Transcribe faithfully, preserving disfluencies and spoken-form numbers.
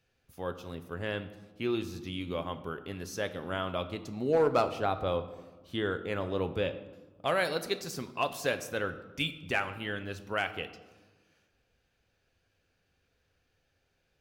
Fortunately for him, he loses to Hugo Humpert in the second round. I'll get to more about Chapo here in a little bit. All right, let's get to some upsets that are deep down here in this bracket.